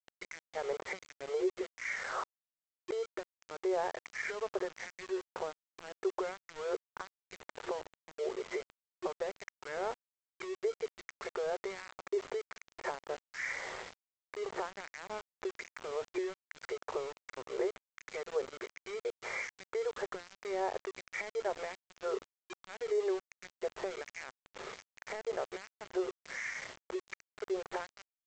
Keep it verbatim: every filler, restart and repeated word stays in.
her mentale og det er, at du slukker på den her nyhedsprøve, og at du gør noget aktivt for at rolige ting. Og hvad kan du gøre? Det er vigtigt, at du kan gøre det her, og det er slet ikke tanker. Det tanker er der, du skal prøve at styre, du skal prøve at få dem væk, kan du alligevel ikke. Men det du kan gøre, det er, at du kan tage din opmærksomhed. Du gør det lige nu, jeg taler her. Tag din opmærksomhed på dine tanker,